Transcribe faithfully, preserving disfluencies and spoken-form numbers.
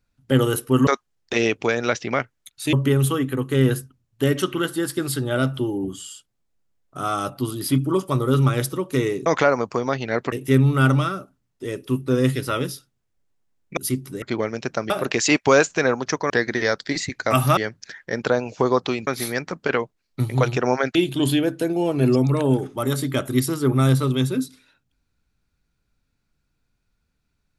pero después lo Te pueden lastimar. sí, lo pienso y creo que es, de hecho tú les tienes que enseñar a tus, a tus discípulos cuando eres maestro que No, claro, me puedo imaginar eh, tienen un arma, eh, tú te dejes, ¿sabes? Sí, te porque dejas. igualmente también, porque sí, puedes tener mucho con integridad física, Ajá. bien, entra en juego tu conocimiento, pero en Ujú. cualquier momento, Sí, inclusive tengo en el hombro varias cicatrices de una de esas veces.